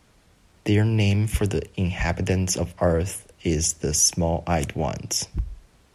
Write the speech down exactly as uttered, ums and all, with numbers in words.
Their name for the inhabitants of Earth is the Small-Eyed Ones.